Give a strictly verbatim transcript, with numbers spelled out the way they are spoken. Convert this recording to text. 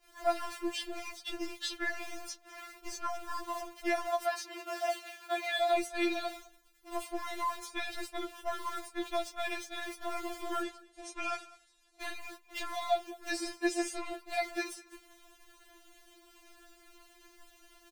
Which leads to the experience is no normal, yet will best be related to the realized data. The forty-one stages of the forty-one stages by the stages of the forty is not, and you're wrong, this is, this is some objectives.